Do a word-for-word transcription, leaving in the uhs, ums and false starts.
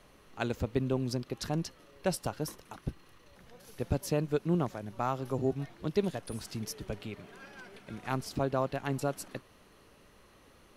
Alle Verbindungen sind getrennt, das Dach ist ab. Der Patient wird nun auf eine Bahre gehoben und dem Rettungsdienst übergeben. Im Ernstfall dauert der Einsatz etwa